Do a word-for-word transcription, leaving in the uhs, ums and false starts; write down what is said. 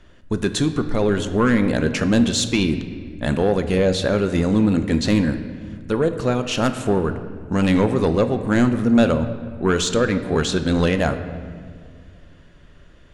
With the two propellers whirring at a tremendous speed, and all the gas out of the aluminum container, the Red Cloud shot forward, running over the level ground of the meadow where a starting course had been laid out.